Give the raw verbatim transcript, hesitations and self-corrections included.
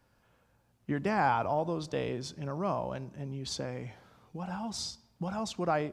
your dad all those days in a row, and, and you say, what else? What else would I